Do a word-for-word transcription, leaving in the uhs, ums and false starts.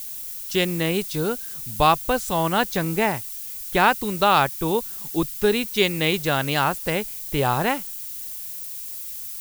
चेन्नई च बापस औना चंगा ऐ। क्या तुं'दा ऑटो उत्तरी चेन्नई जाने आस्तै त्यार ऐ?